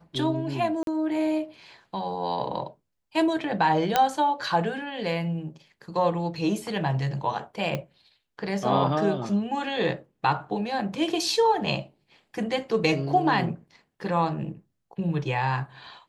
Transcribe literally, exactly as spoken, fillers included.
각종 음, 해물에 어 해물을 말려서 가루를 낸 그거로 베이스를 만드는 것 같아. 그래서 그 아하, 국물을 맛보면 되게 시원해. 근데 또 음, 매콤한 그런 국물이야.